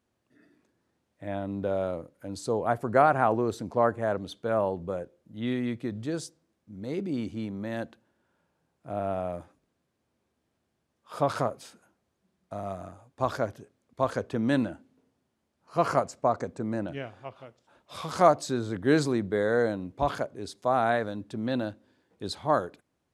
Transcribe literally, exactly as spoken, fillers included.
And, uh, and so I forgot how Lewis and Clark had them spelled, but you, you could just, maybe he meant uh, Chachatz uh, Pachatimina. Chachatz Pachatimina. Yeah, Chachatz. Chachatz is a grizzly bear, and Pachat is five, and Timina is heart.